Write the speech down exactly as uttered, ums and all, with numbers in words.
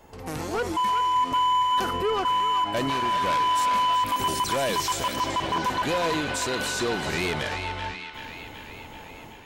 Они ругаются, ругаются, ругаются все время.